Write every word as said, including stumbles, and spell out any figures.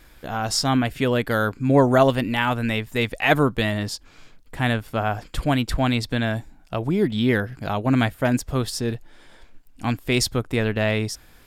Uh, some I feel like are more relevant now than they've they've ever been. As kind of uh, twenty twenty has been a, a weird year. Uh, one of my friends posted on Facebook the other day,